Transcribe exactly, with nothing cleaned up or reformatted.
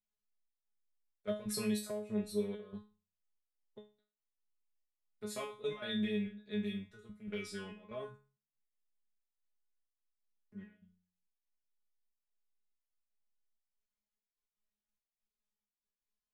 Wir uns noch nicht tauschen und so. Das war doch immer in den, in den dritten Versionen, oder? Hm.